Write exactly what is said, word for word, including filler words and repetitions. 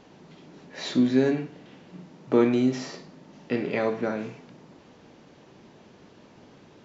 Suzann Burnice and Alvie